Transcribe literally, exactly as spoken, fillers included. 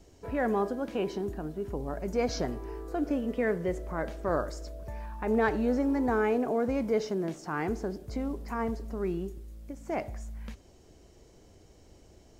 Here, multiplication comes before addition, so I'm taking care of this part first. I'm not using the nine or the addition this time, so two times three is six.